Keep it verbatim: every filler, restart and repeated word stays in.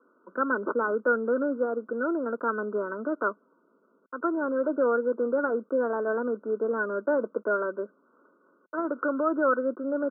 ഒക്കെ മനസ്സിലായിട്ടുണ്ട് എന്ന് വിചാരിക്കുന്നു. നിങ്ങൾ കമൻറ്റ് ചെയ്യണം കേട്ടോ. അപ്പോൾ ഞാനിവിടെ ജോർജറ്റിൻ്റെ വൈറ്റ് കളറിലുള്ള മെറ്റീരിയലാണ് കേട്ടോ എടുത്തിട്ടുള്ളത്. അപ്പോൾ എടുക്കുമ്പോൾ ജോർജറ്റിൻ്റെ